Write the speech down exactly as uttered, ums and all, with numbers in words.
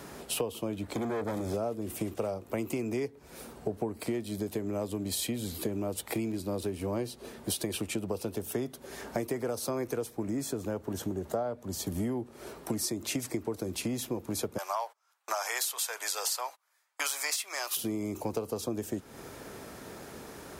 situações de crime organizado, enfim, para entender o porquê de determinados homicídios, determinados crimes nas regiões. Isso tem surtido bastante efeito. A integração entre as polícias, né, a Polícia Militar, a Polícia Civil, a Polícia Científica, importantíssima, a Polícia Penal, na ressocialização e os investimentos em contratação de efetivo.